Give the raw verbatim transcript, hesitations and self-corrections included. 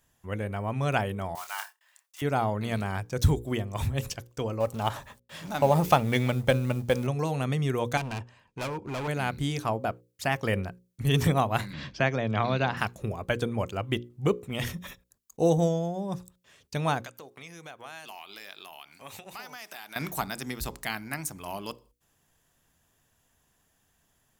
ไว้เลยนะว่าเมื่อไหร่หนอนะที่เราเนี่ยนะจะถูกเหวี่ยงออกไปจากตัวรถนะเพราะว่าฝั่งนึงมันเป็นมันเป็นโล่งๆนะไม่มีรั้วกั้นนะแล้วแล้วเวลาพี่เขาแบบแทรกเลนอ่ะพี่นึกออกป่ะแทรกเลนเขาก็จะหักหัวไปจนหมดแล้วบิดบึ๊บเงี้ยโอ้โหจังหวะกระตุกนี่คือแบบว่าหลอนเลยหลอนไม่ไม่แต่นั้นขวัญอาจจะมีประสบการณ์นั่งสำล้อรถ